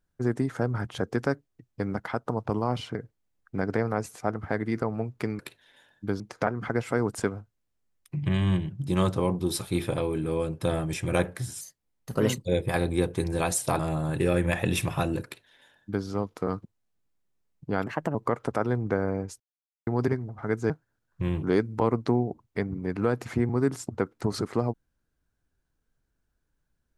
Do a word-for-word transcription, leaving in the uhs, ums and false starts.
زي دي فاهم هتشتتك انك حتى ما تطلعش انك دايما عايز تتعلم حاجة جديدة، وممكن بس تتعلم حاجة شوية وتسيبها. امم دي نقطة برضه سخيفة أوي، اللي هو أنت مش مركز. انت كل مم. شوية في حاجة جديدة بتنزل عايز تتعلم، ال إيه آي ما يحلش محلك. بالظبط اه. يعني حتى فكرت اتعلم ده موديلنج وحاجات زي كده. امم لقيت برضو ان دلوقتي في موديلز انت بتوصف لها